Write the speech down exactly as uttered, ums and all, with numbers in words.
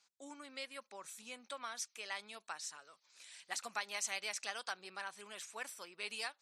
uno coma cinco por ciento más que el año pasado. Las compañías aéreas, claro, también van a hacer un esfuerzo. Iberia